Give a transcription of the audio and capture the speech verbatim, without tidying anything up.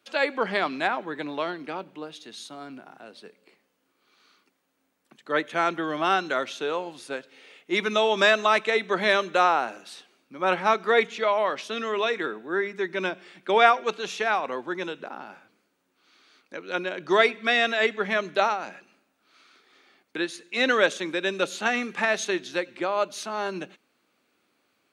Abraham. Now we're going to learn God blessed his son Isaac. It's a great time to remind ourselves that even though a man like Abraham dies, no matter how great you are, sooner or later we're either going to go out with a shout or we're going to die. And a great man, Abraham, died. But it's interesting that in the same passage that God signed